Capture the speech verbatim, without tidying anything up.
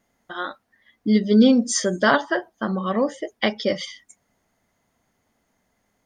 Lebni n tseddart tameɣṛut Akaf.